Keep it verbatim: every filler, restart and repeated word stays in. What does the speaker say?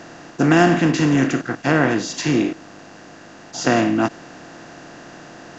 The man continued to prepare his tea, saying nothing.